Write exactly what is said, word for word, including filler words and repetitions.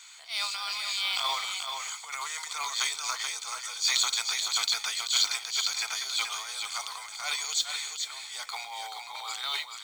Eh, uno, uno, ah, bueno, ah, bueno. Bueno, voy a invitar a los oyentes a que entren al seis ochenta y ocho, ochenta y ocho, setenta y siete, ochenta y ocho, nos vayan dejando comentarios en un día como, como el de hoy.